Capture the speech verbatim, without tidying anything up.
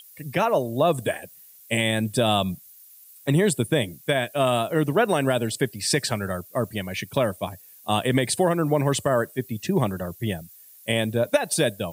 Gotta love that. And um, and here's the thing that uh, or the red line rather is fifty-six hundred R P M. I should clarify. Uh, it makes four hundred one horsepower at fifty-two hundred R P M. And uh, that said, though,